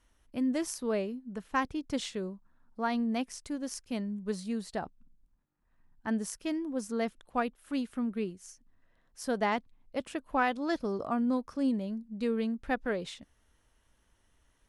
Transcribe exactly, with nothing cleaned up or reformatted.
In this way, the fatty tissue lying next to the skin was used up, and the skin was left quite free from grease, so that it required little or no cleaning during preparation.